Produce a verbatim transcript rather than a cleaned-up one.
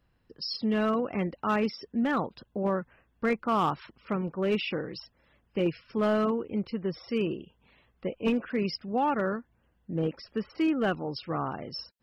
Snow and ice melt or break off from glaciers. They flow into the sea. The increased water makes the sea levels rise.